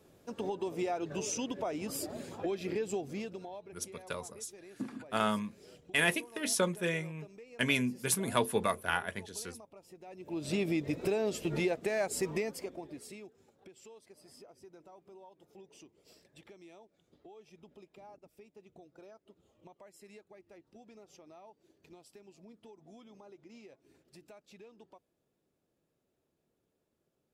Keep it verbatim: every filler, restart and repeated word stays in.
rodoviário do sul do país, hoje resolvido, uma obra this book tells us. Um, and I think there's something, I mean, there's something helpful about that. I think just as inclusive de trânsito, de até acidentes que aconteciam, pessoas que se acidentavam pelo alto fluxo de caminhão, hoje duplicada, feita de concreto, uma parceria com a Itaipu Nacional, que nós temos muito orgulho, uma alegria de estar tirando o papel